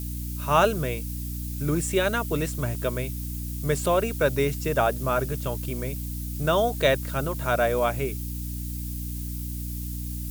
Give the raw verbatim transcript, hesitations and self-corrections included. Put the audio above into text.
हाल में, Louisiana police महिकमे Missouri प्रदेश जे राॼमार्ग चौकी में नओं क़ैदख़ानो ठाहिरायो आहे।